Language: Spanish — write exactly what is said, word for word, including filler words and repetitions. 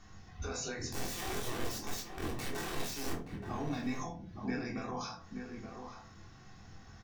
Tras la expulsión de los restos, quedó reducido a un anejo de Ribarroja. De Ribarroja.